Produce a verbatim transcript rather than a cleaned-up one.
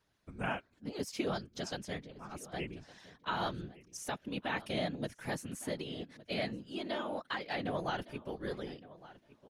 than that. I think it was two on just on Sarah J. Maas, but um, sucked me back in with Crescent City. And, you know, I, I know a lot of people really